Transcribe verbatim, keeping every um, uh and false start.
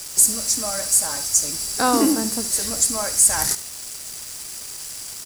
It's much more exciting. Oh, fantastic. It's much more exciting.